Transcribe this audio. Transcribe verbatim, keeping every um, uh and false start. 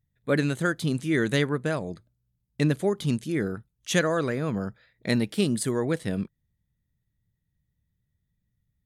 But in the thirteenth year they rebelled. In the fourteenth year, Chedorlaomer and the kings who were with him